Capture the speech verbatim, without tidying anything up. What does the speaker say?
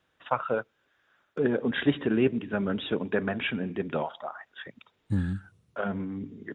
einfache äh, und schlichte Leben dieser Mönche und der Menschen in dem Dorf da einfängt. Mhm. Ähm,